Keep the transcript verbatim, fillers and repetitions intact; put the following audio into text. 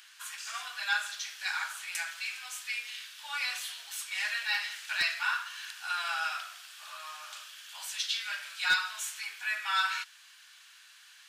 se provode različite akcije i aktivnosti koje su usmjerene prema uh, uh, osvješćivanju javnosti, prema